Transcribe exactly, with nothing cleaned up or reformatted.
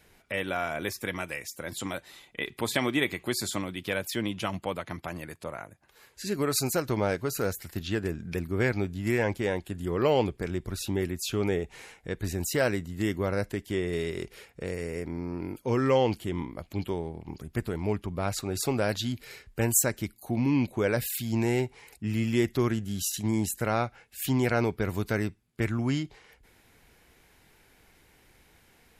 è la, l'estrema destra. Insomma, eh, possiamo dire che queste sono dichiarazioni già un po' da campagna elettorale. Sì, sì, quello senz'altro, ma questa è la strategia del, del governo, di dire anche, anche di Hollande per le prossime elezioni eh, presidenziali, di dire guardate che eh, Hollande, che appunto, ripeto, è molto basso nei sondaggi, pensa che comunque alla fine gli elettori di sinistra finiranno per votare per lui,